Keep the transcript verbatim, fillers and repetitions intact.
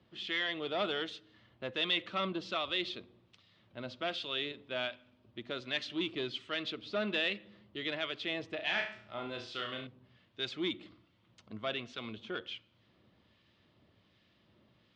sharing with others that they may come to salvation. And especially that because next week is Friendship Sunday, you're going to have a chance to act on this sermon this week, inviting someone to church.